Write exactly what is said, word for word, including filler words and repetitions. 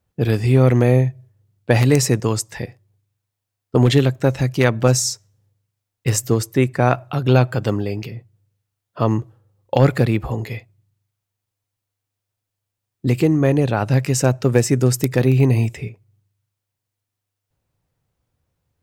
रिद्धि और मैं पहले से दोस्त थे, तो मुझे लगता था कि अब बस इस दोस्ती का अगला कदम लेंगे, हम और करीब होंगे। लेकिन मैंने राधा के साथ तो वैसी दोस्ती करी ही नहीं थी।